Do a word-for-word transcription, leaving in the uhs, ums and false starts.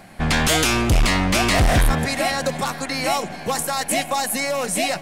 Essa piranha do Parque União gosta de fazer orgia.